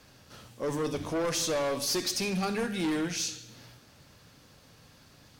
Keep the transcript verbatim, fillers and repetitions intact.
Over the course of sixteen hundred years,